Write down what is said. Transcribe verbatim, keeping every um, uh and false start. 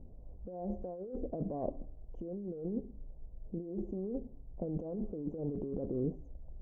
There are stories about Jim Lin, Liu Si, and John Fraser in the database.